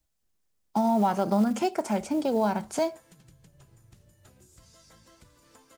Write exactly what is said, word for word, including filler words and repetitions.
어, 맞아. 너는 케이크 잘 챙기고, 알았지?